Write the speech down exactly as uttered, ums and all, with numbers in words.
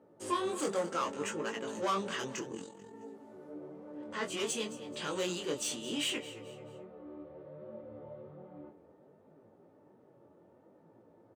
疯子都搞不出来的荒唐主意。他决心成为一个骑士。